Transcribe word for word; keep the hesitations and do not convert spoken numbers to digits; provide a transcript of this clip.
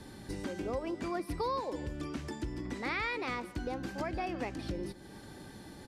They're going to a school. A man asked them for directions.